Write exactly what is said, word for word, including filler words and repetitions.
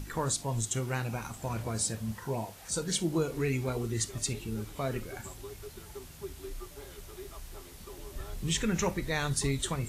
corresponds to around about a five by seven crop. So this will work really well with this particular photograph. I'm just going to drop it down to twenty